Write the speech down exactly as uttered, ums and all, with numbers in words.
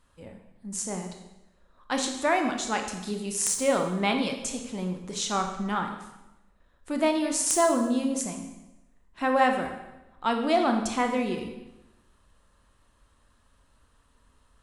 and said, "I should very much like to give you still many a tickling with the sharp knife, for then you are so amusing. However, I will untether you."